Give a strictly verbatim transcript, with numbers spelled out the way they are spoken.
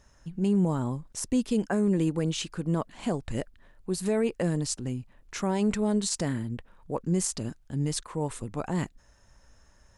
Meanwhile, speaking only when she could not help it, was very earnestly trying to understand what Mister and Miss Crawford were at.